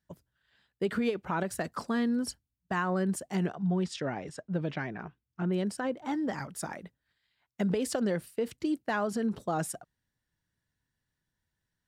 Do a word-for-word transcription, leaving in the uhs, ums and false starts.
They create products that cleanse, balance, and moisturize the vagina on the inside and the outside. And based on their fifty thousand plus